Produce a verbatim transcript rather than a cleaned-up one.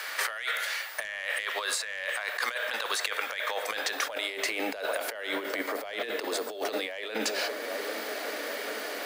ferry. Uh, it was uh, a commitment that was given by government in twenty eighteen that a ferry would be provided. There was a vote on the island.